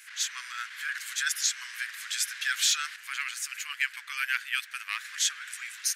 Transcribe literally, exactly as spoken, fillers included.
Czy mamy wiek dwudziesty, czy mamy wiek dwudziesty pierwszy? Uważam, że jestem członkiem pokolenia J P dwa, marszałek województwa.